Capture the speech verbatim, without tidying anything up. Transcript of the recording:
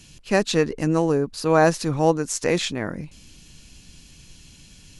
catch it in the loop so as to hold it stationary.